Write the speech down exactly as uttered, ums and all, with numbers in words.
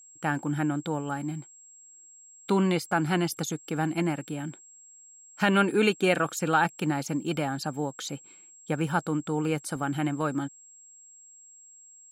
mitään, kun hän on tuollainen. Tunnistan hänestä sykkivän energian. Hän on ylikierroksilla äkkinäisen ideansa vuoksi, ja viha tuntuu lietsovan hänen voimansa.